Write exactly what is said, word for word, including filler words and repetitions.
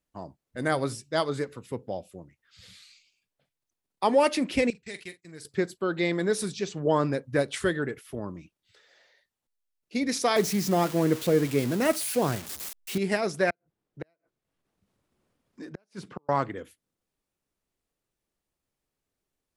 home. And that was, that was it for football for me. I'm watching Kenny Pickett in this Pittsburgh game, and this is just one that, that triggered it for me. He decides he's not going to play the game, and that's fine. He has that, that that's his prerogative.